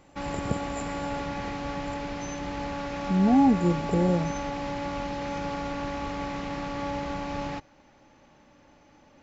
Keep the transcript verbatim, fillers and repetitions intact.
ноги до